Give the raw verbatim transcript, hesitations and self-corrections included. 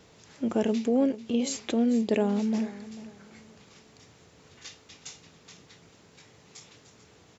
горбун из тондрамма